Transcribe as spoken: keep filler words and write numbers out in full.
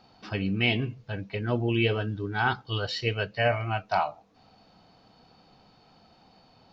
oferiment perquè no volia abandonar la seva terra natal.